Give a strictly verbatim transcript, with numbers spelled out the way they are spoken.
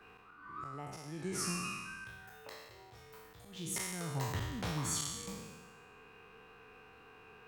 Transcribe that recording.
La table des sons. Projet sonore en émission.